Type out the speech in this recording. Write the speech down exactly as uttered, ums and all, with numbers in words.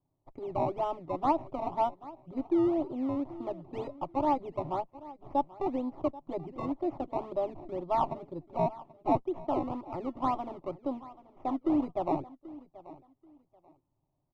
क्रीडायां गवास्करः द्वितीये इन्निंग्स् मध्ये अपराजितः सप्तविंशत्यधिकैकशतं रन्स् निर्वाहं कृत्वा पाकिस्तानम् अनुधावनं कर्तुं सम्पीडितवान्।